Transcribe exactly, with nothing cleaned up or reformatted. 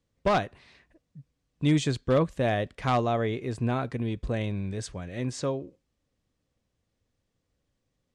But news just broke that Kyle Lowry is not going to be playing this one. And so